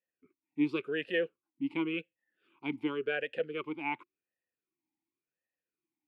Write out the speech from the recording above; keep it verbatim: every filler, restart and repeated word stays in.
He's like, Riku, Mikami, I'm very bad at coming up with ac-